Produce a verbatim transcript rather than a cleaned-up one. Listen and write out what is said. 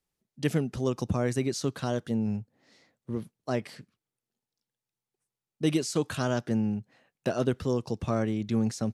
different political parties, they get so caught up in like they get so caught up in the other political party doing something